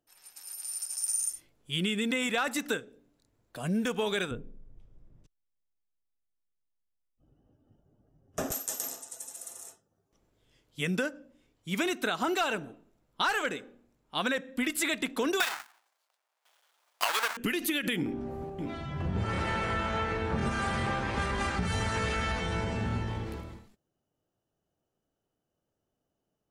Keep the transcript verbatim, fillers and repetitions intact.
ഇനി നിന്നെ ഈ രാജ്യത്ത് കണ്ടുപോകരുത്. എന്ത്? ഇവനിത്ര അഹങ്കാരമോ? ആരവിടെ? അവനെ പിടിച്ചുകെട്ടി കൊണ്ടുവരാ. അവനെ പിടിച്ചുകെട്ടി.